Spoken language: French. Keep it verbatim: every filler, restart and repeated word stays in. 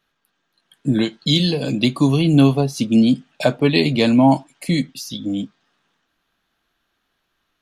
Le il découvrit Nova Cygni, appelée également Q Cygni.